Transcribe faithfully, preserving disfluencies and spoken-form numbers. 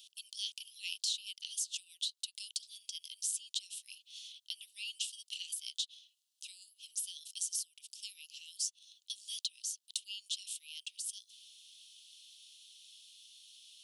In black and white, she had asked George to go to London and see Geoffrey, and arrange for the passage, through himself as a sort of clearinghouse, of letters between Geoffrey and herself.